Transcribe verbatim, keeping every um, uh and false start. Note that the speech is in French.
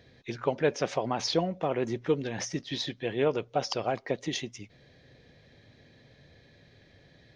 Il complète sa formation par le diplôme de l'Institut supérieur de pastorale catéchétique.